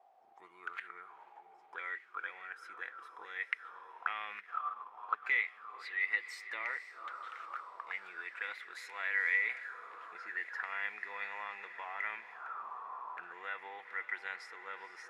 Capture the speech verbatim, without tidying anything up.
Video's are dark, but I want to see that display. Um, okay, so you hit start, and you adjust with slider A. You see the time going along the bottom, and the level represents the level the